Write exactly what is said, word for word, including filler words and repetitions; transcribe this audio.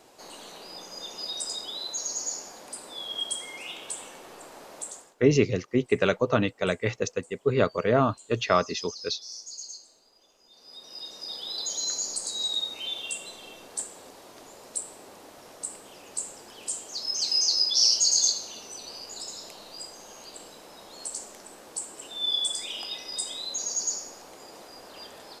Reisikeeld kõikidele kodanikele kehtestati Põhja-Korea ja Tšaadi suhtes.